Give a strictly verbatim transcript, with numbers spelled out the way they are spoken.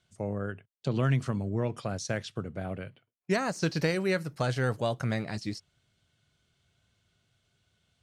forward to learning from a world-class expert about it. Yeah, so today we have the pleasure of welcoming, as you